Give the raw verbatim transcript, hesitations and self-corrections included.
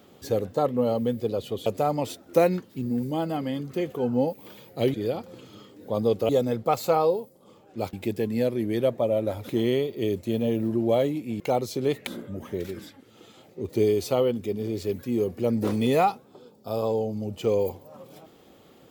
Insertar nuevamente la sociedad. Tratamos tan inhumanamente como había cuando traía en el pasado las que tenía Rivera para las que eh, tiene el Uruguay y cárceles mujeres. Ustedes saben que en ese sentido el plan de dignidad ha dado mucho